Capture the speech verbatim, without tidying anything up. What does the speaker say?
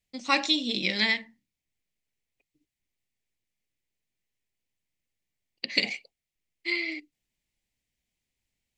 Um Rock in Rio, né?